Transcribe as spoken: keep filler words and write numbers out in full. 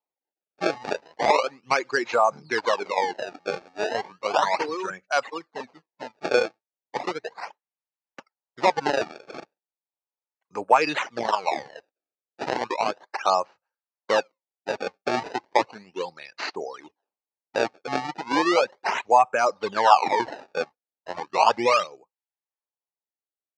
Mike, great job. Great job as always. Absolutely. Absolutely. The whitest monologue. It's tough, but it's a basic fucking romance story. I mean, you could really like swap out Vanilla Ice and Rob Lowe